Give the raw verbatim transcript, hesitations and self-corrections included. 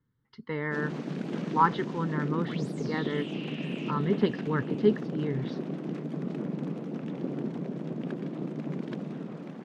Their logical and their emotions together, um, it takes work, it takes years.